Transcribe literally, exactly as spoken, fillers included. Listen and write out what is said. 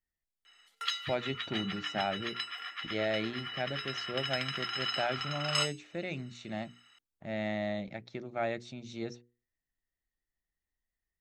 pode tudo, sabe? E aí cada pessoa vai interpretar de uma maneira diferente, né? É, aquilo vai atingir as